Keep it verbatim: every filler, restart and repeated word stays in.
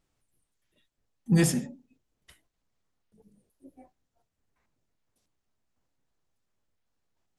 Nesse,